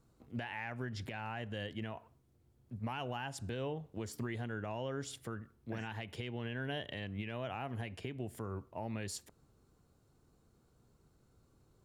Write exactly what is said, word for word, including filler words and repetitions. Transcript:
the average guy that, you know, my last bill was three hundred dollars for when I had cable and internet. And you know what? I haven't had cable for almost